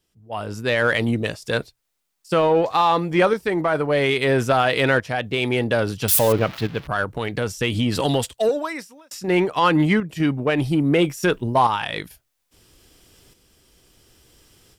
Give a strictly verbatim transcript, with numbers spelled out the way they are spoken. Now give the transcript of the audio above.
was there and you missed it. So um, the other thing, by the way, is uh, in our chat, Damien does, just following up to the prior point, does say he's almost always listening on YouTube when he makes it live.